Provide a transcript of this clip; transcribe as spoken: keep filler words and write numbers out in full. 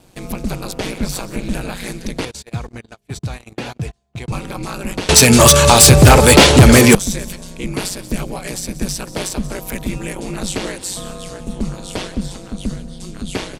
Me faltan las piernas, abrirle a la gente que se arme la fiesta en grande, que valga madre. Se nos hace tarde, ya medio sed, y no es sed de agua, es sed de cerveza, preferible unas Reds.